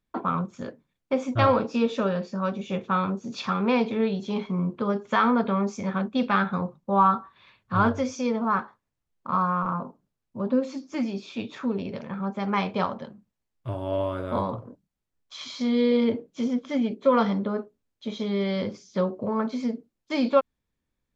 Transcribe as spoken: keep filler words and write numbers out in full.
房子。但是当我嗯接手的时候，就是房子墙面就是已经很多脏的东西，然后地板很花，然后这嗯些的话啊、我都是自己去处理的，然后再卖掉的。哦，然后哦，其实就是自己做了很多，就是手工啊，就是自己做。